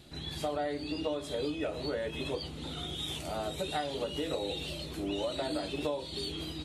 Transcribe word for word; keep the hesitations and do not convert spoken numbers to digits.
Sau đây chúng tôi sẽ hướng dẫn về kỹ thuật, à, thức ăn và chế độ của trang trại chúng tôi.